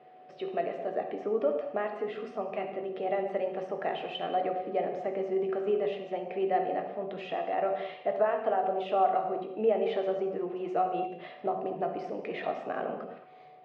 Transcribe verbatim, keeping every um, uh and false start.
Osztjuk meg ezt az epizódot. március huszonkettedikén rendszerint a szokásosnál nagyobb figyelem szegeződik az édesvízeink védelmének fontosságára, illetve általában is arra, hogy milyen is az az ivóvíz, amit nap mint nap iszunk és használunk.